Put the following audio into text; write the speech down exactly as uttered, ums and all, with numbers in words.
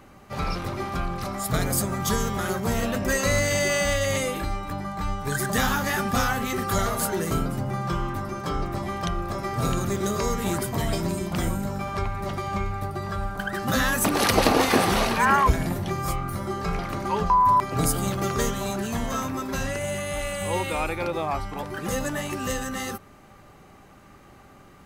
Spider soldier, my window bay. There's a dog out barking across the lake. Lordy, lordy, it's rainy day. Miles in the air, whiskey in my belly and you on my mind. Oh God, I gotta go to the hospital. Living ain't living ain't.